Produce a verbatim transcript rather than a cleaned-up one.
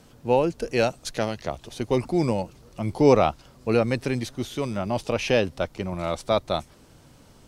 Volt e ha scavalcato. Se qualcuno ancora voleva mettere in discussione la nostra scelta, che non era stata